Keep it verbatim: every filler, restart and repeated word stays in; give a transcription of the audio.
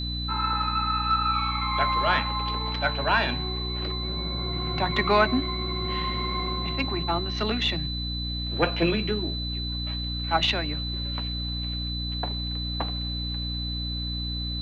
Doctor Ryan. Doctor Ryan. Doctor Gordon, I think we found the solution. What can we do? I'll show you.